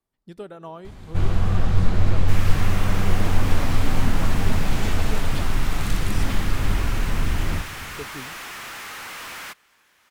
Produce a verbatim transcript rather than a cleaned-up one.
Như tôi đã nói, tôi